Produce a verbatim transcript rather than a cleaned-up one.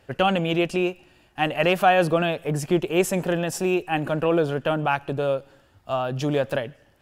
return immediately, and array fire is going to execute asynchronously, and control is returned back to the uh, Julia thread.